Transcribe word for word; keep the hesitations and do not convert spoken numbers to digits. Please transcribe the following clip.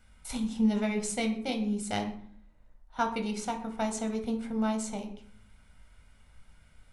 Thinking the very same thing, he said. How could you sacrifice everything for my sake?